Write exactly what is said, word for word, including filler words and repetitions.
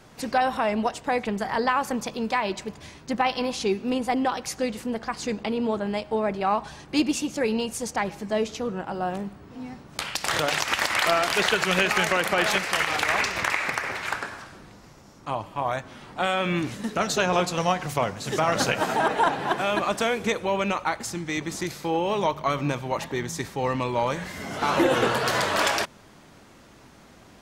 to go home, watch programmes that allows them to engage with debate and issue means they're not excluded from the classroom any more than they already are. B B C Three needs to stay for those children alone. Yeah. Sorry. Uh, this gentleman here has been very patient. Oh, hi. Um, don't say hello to the microphone, it's embarrassing. um, I don't get why we're not axing B B C Four. Like, I've never watched B B C Four in my life.